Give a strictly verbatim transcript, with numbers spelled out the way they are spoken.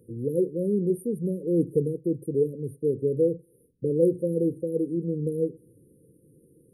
light rain. This is not really connected to the atmospheric river, but late Friday, Friday evening, night,